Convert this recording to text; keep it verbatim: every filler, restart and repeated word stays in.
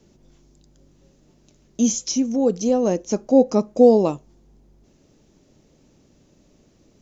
из чего делается кока кола